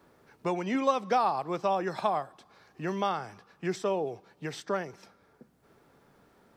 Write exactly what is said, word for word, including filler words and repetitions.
But when you love God with all your heart, your mind, your soul, your strength,